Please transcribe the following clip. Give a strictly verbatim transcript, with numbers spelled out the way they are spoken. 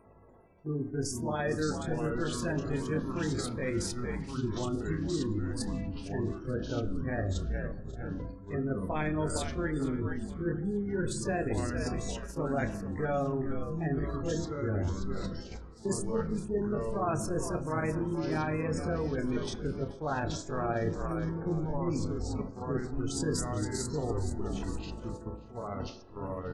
Move the slider to the percentage of free space you want to use, and click OK. In the final screen, review your settings, select Go, and click Go. This will begin the process of writing the I S O image to the flash drive, complete with persistent storage.